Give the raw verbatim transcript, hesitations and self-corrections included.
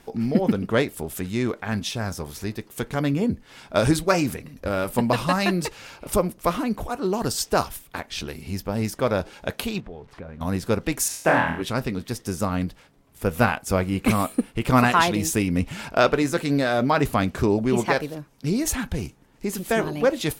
more than grateful for you and Shaz, obviously, to, for coming in. Uh, who's waving uh, from behind, from behind quite a lot of stuff. Actually, he's he's got a, a keyboard going on. He's got a big stand, which I think was just designed for that, so he can't he can't actually see me. Uh, but he's looking uh, mighty fine, cool. We he's will happy get. Though. He is happy. He's, he's very. Smiling. Where did you